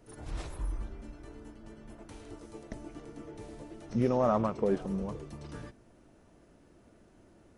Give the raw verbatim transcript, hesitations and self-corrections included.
You know what? I might play some more.